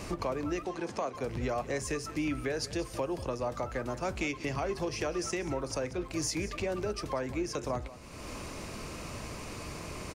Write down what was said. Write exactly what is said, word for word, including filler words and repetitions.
कारिंदे को गिरफ्तार कर लिया। S S P waste Farrukh रजा का कहना था कि निहायत होशियारी से मोटरसाइकिल की सीट के अंदर छुपाई गई सत्रह